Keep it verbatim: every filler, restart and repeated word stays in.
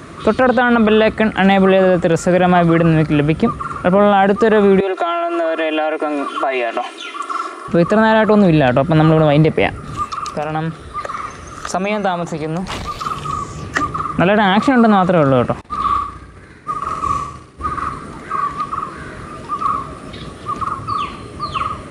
തൊട്ടടുത്താണ് bell icon enable ചെയ്ത് രസകരമായ വീഡിയോ നിങ്ങൾക്ക് ലഭിക്കും. അപ്പോൾ അടുത്തൊരു വീഡിയോയിൽ കാണുന്നവരെ എല്ലാവർക്കും അങ്ങ് ബൈ കേട്ടോ. അപ്പോൾ ഇത്ര നേരമായിട്ടൊന്നും ഇല്ല കേട്ടോ. അപ്പം നമ്മളിവിടെ വൈൻഡപ്പ് ചെയ്യാം, കാരണം സമയം താമസിക്കുന്നു. നല്ലൊരു ആക്ഷൻ ഉണ്ടെന്ന് മാത്രമേ ഉള്ളൂ കേട്ടോ.